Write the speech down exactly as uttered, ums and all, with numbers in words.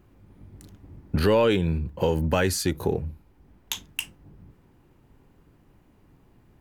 Drawing of bicycle.